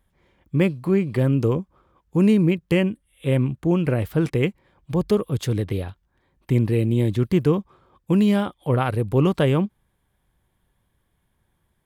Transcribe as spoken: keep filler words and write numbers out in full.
ᱢᱮᱠᱜᱩᱭᱜᱟᱱ ᱫᱚ ᱩᱱᱤ ᱢᱤᱫᱴᱮᱱ ᱮᱢ ᱯᱩᱱ ᱨᱟᱭᱯᱷᱮᱞ ᱛᱮᱭ ᱵᱚᱛᱚᱨ ᱚᱪᱚ ᱞᱮᱫᱮᱭᱟ, ᱛᱤᱱᱨᱮ ᱱᱤᱭᱟᱹ ᱡᱩᱴᱤ ᱫᱚ ᱩᱱᱤᱭᱟᱜ ᱚᱲᱟᱜ ᱨᱮ ᱵᱚᱞᱚ ᱛᱟᱭᱚᱢ